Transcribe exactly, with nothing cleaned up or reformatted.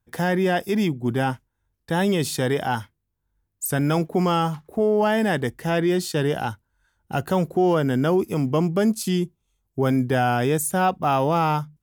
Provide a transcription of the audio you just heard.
kariya iri guda ta hanyar shari'a, sannan kuma kowa yana da kariyar shari'a a kan kowane nau'in bambanci wanda ya saɓa wa